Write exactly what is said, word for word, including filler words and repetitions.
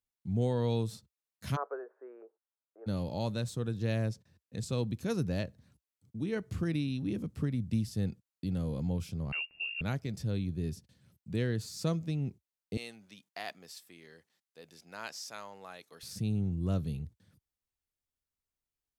morals, competency, you know, all that sort of jazz. And so because of that, we are pretty, we have a pretty decent, you know, emotional output. And I can tell you this, there is something in the atmosphere that does not sound like or seem loving